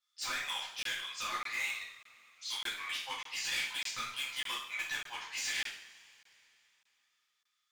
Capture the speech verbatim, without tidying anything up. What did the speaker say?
zeigen auf den Chat und sagen, hey, so wenn du nicht Portugiesisch sprichst, dann bring jemanden mit, der Portugiesisch